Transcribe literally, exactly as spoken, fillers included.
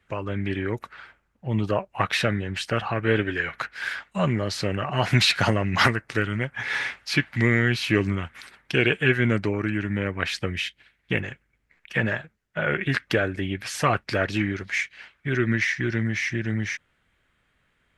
Balığın biri yok. Onu da akşam yemişler, haber bile yok. Ondan sonra almış kalan balıklarını, çıkmış yoluna. Geri evine doğru yürümeye başlamış. Gene gene e, ilk geldiği gibi saatlerce yürümüş. Yürümüş, yürümüş, yürümüş.